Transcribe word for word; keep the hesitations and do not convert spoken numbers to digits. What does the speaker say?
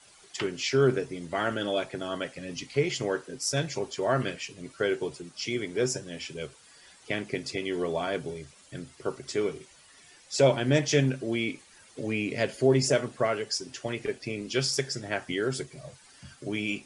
to ensure that the environmental, economic, and educational work that's central to our mission and critical to achieving this initiative can continue reliably in perpetuity. So I mentioned we we had forty-seven projects in twenty fifteen, just six and a half years ago. We